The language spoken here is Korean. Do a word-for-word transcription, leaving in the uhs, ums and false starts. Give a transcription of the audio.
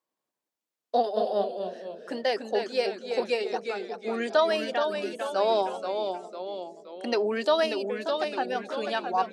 어어어어어. 근데 거기에 거기에 약간 올 더 웨이라는 게 있어. 근데 올 더 웨이를 선택하면 그냥 와